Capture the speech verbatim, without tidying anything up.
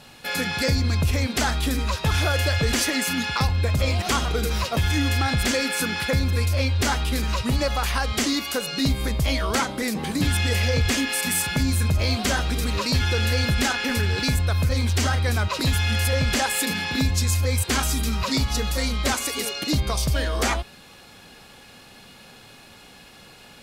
The game and came back in. I heard that they chased me out, that ain't happened. A few mans made some claims they ain't backing. We never had beef cause beefing ain't rapping. Please behave, Oopsie squeezing ain't rapping. We leave the names napping, release the flames dragon. A beast butane gassing, bleach his face acid. We reach and vein that's it, it's peak or straight rap.